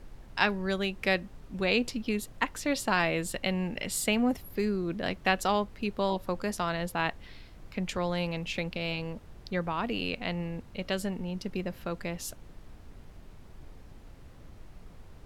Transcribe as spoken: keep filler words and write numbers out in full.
a really good way to use exercise, and same with food. Like that's all people focus on, is that controlling and shrinking your body, and it doesn't need to be the focus